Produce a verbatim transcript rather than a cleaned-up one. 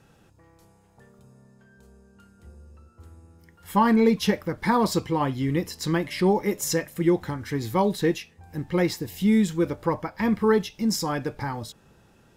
Finally, check the power supply unit to make sure it's set for your country's voltage and place the fuse with the proper amperage inside the power supply.